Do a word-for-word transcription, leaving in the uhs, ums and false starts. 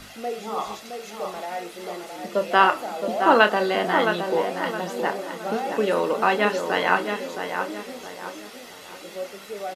Tota, olla tälleen näin niinku tästä pikkujouluajasta ja